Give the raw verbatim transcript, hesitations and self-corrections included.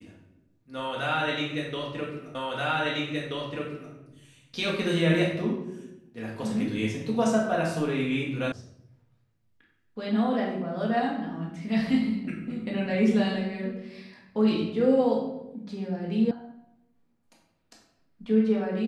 No, nada de LinkedIn Industria. No, nada de LinkedIn Industria. ¿Qué objeto llevarías tú de las cosas que Ujú. tú tienes en tu casa para sobrevivir durante... Bueno, la licuadora, no, mentira, era una isla de la que ver. Oye, yo llevaría, yo llevaría